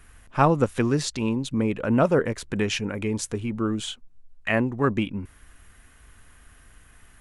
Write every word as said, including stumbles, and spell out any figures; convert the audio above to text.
How the Philistines made another expedition against the Hebrews, and were beaten.